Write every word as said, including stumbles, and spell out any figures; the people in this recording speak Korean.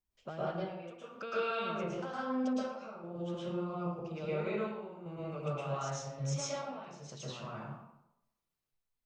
만약에 조금 이제 한적하고 조용하고 이렇게 여유로운 걸 좋아하시면 치앙마이 진짜 좋아요.